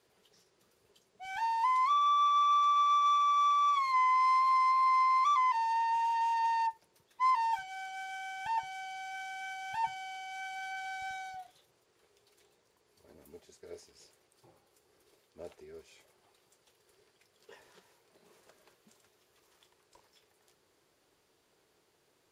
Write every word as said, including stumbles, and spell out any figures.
Bueno, muchas gracias, Matios.